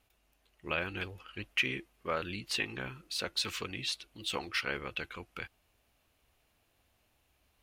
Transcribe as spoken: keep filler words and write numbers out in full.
Lionel Richie war Leadsänger, Saxophonist und Songschreiber der Gruppe.